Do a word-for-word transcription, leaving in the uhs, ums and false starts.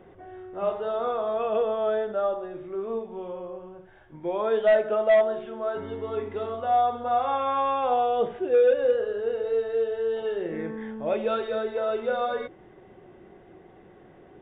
Adoi nani fluvo boy rai kolam shumay boy kolam oy oy oy oy oy